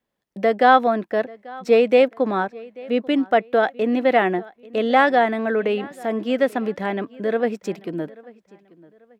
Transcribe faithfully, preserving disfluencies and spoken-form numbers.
ദഗാവോൻകർ, ജയ്ദേവ് കുമാർ, വിപിൻ പട്വ എന്നിവരാണ് എല്ലാ ഗാനങ്ങളുടെയും സംഗീതസംവിധാനം നിർവഹിച്ചിരിക്കുന്നത്.